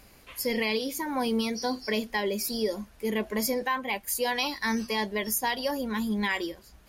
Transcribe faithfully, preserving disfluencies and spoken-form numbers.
Se realizan movimientos preestablecidos, que representan reacciones ante adversarios imaginarios.